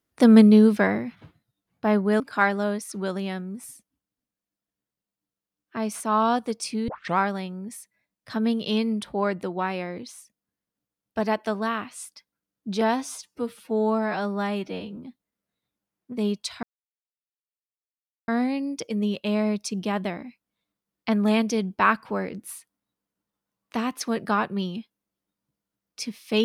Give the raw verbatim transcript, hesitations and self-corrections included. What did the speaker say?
The Maneuver by Will Carlos Williams. I saw the two darlings coming in toward the wires, but at the last, just before alighting, they turned in the air together and landed backwards. That's what got me. To face